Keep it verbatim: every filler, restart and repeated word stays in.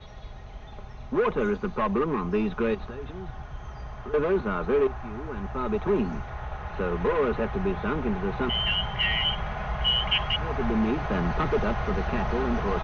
Water is the problem on these great stations. Rivers are very few and far between, so bores have to be sunk into the sun, water beneath and pump it up for the cattle and horses.